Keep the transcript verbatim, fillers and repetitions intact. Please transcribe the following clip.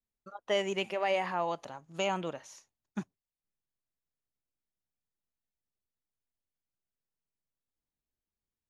No te diré que vayas a otra. Ve a Honduras.